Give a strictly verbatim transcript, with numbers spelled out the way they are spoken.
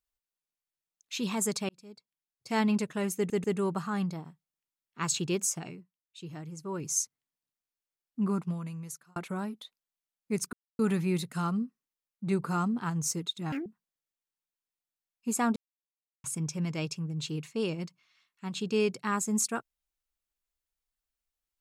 She hesitated, turning to close the, the door behind her. As she did so, she heard his voice. "Good morning, Miss Cartwright. It's good of you to come. Do come and sit down." He sounded less intimidating than she had feared, and she did as instructed.